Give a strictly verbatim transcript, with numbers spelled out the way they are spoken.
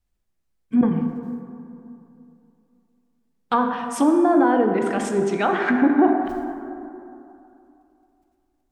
うん。あ、そんなのあるんですか、数値が。